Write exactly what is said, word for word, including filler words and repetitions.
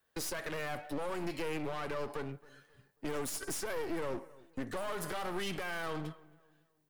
the second half, blowing the game wide open. You know, say, you know, your guard's got a rebound.